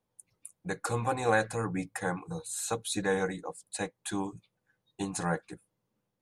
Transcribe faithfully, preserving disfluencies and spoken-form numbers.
The company later became a subsidiary of Take-Two Interactive.